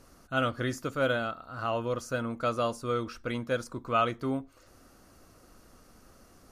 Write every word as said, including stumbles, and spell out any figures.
Áno, Christopher Halvorsen ukázal svoju šprinterskú kvalitu.